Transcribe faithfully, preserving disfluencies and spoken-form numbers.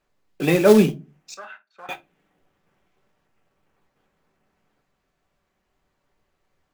قليل قوي. صح صح.